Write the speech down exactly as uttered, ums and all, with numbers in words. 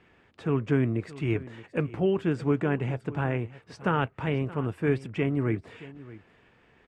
till June next year. Importers were going to have to pay, start paying from the first of January.